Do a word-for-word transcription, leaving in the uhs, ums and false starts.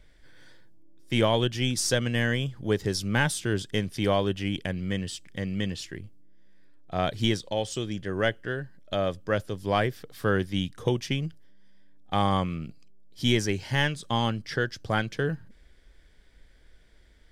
Theology Seminary with his master's in theology and ministry. Uh, he is also the director of Breath of Life for the coaching. Um, he is a hands-on church planter.